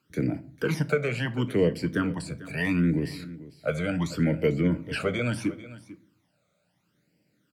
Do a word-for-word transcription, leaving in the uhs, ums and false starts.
Tarsi ta dažai būtų apsitempusi treningus, atzvimbusi mopedu, išvadinusi